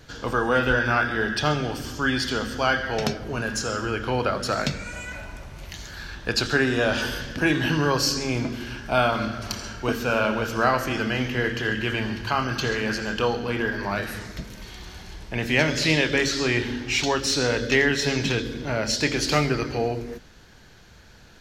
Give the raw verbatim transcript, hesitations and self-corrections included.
over whether or not your tongue will freeze to a flagpole when it's uh, really cold outside. It's a pretty uh, pretty memorable scene um, with uh, with Ralphie, the main character, giving commentary as an adult later in life. And if you haven't seen it, basically Schwartz uh, dares him to uh, stick his tongue to the pole.